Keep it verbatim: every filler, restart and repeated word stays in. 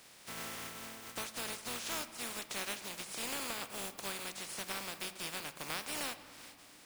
Poštovani slušalci, u večerašnjim visinama u kojima će sa vama biti Ivana Komadina,